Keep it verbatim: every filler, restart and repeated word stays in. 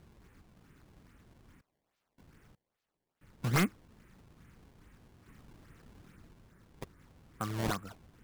Mhm. Ah merde.